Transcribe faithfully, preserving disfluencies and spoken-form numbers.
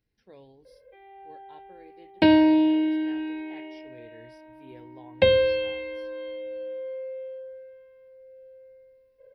Trolls were operated by nose-mounted actuators via long